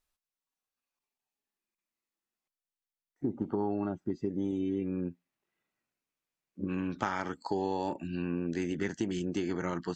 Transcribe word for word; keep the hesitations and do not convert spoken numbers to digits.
Sì, tipo una specie di mm, mm, parco mm, dei divertimenti che però al posto